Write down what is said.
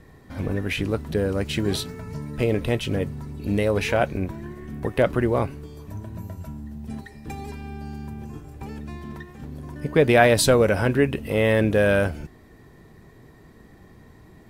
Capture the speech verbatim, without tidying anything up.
And whenever she looked uh, like she was paying attention, I'd nail a shot, and worked out pretty well. I think we had the I S O at one hundred, and uh,